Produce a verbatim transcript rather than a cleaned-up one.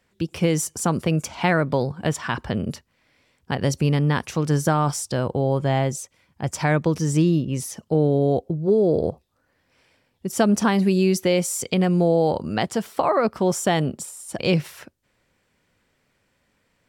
because something terrible has happened. Like there's been a natural disaster, or there's a terrible disease, or war. But sometimes we use this in a more metaphorical sense. If